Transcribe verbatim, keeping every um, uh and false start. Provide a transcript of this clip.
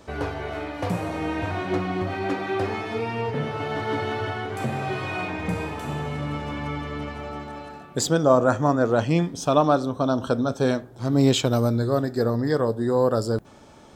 بسم الله الرحمن الرحیم. سلام عرض میکنم خدمت همه شنوندگان گرامی رادیو رضوی.